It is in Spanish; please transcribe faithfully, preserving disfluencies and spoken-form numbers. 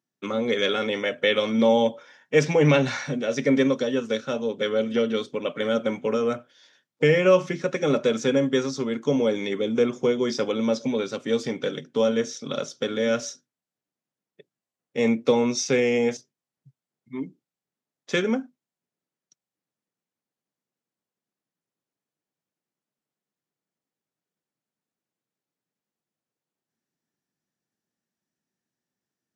manga y del anime, pero no, es muy mala, así que entiendo que hayas dejado de ver JoJo's por la primera temporada. Pero fíjate que en la tercera empieza a subir como el nivel del juego y se vuelven más como desafíos intelectuales las peleas. Entonces, ujú. Sí, dime.